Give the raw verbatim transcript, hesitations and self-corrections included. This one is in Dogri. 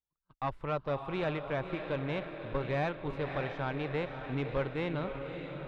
अफरा तफरी आह्ली ट्रैफिक कन्नै बगैर कुसै परेशानी दे निब्बड़दे न।